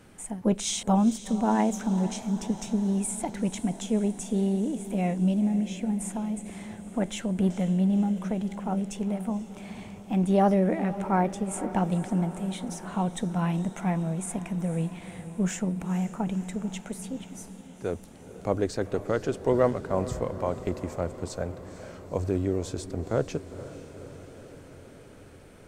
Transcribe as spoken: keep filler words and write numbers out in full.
Which bonds to buy from which entities, at which maturity, is there a minimum issuance size, what will be the minimum credit quality level. And the other uh, part is about the implementation, so how to buy in the primary, secondary, who should buy according to which procedures. The public sector purchase program accounts for about eighty-five percent of the Eurosystem purchase.